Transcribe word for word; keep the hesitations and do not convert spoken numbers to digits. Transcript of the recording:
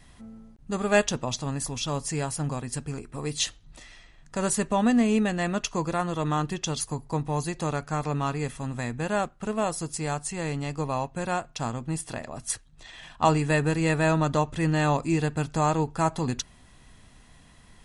Dobroveče, poštovani slušaoci, ja sam Gorica Pilipović. Kada se pomene ime nemačkog ranoromantičarskog kompozitora Karla Marije von Webera, prva asocijacija je njegova opera Čarobni strelac. Ali Weber je veoma doprineo i repertoaru katoličkog